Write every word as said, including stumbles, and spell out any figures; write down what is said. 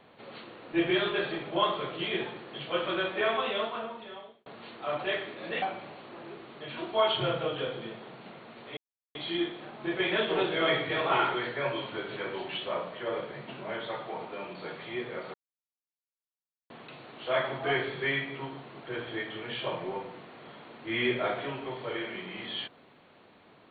Dependendo desse encontro aqui, a gente pode fazer até amanhã uma reunião. Até que, a gente não pode esperar até o dia trinta. A gente, dependendo do resultado. Eu entendo, lá, eu entendo o vereador Gustavo, porque olha bem, nós acordamos aqui, essa, já que o prefeito, o prefeito me chamou, e aquilo que eu falei no início,